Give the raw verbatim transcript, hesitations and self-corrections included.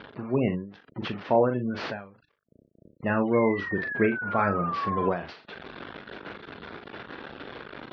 The wind, which had fallen in the south, now rose with great violence in the west.